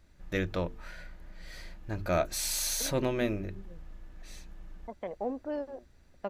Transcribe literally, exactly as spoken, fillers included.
てるとなんかその面で確かに音符だ